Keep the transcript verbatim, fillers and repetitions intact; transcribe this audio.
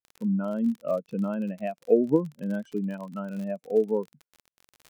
from nine uh, to nine and a half over, and actually now nine and a half over